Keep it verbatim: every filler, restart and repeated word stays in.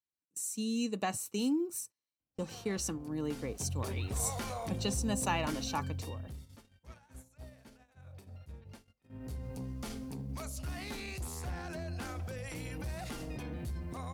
see the best things, you'll hear some really great stories. But just an aside on the Shaka Tour.